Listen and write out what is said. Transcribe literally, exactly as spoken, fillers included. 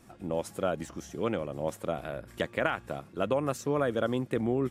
nostra discussione o alla nostra eh, chiacchierata. La donna sola è veramente molto